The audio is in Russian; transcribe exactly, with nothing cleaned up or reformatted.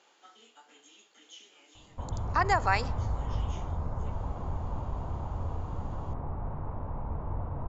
А давай